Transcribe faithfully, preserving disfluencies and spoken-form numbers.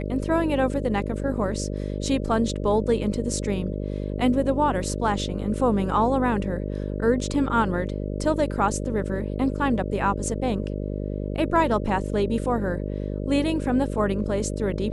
and throwing it over the neck of her horse, she plunged boldly into the stream, and with the water splashing and foaming all around her, urged him onward till they crossed the river and climbed up the opposite bank. A bridle path lay before her, leading from the fording place through a deep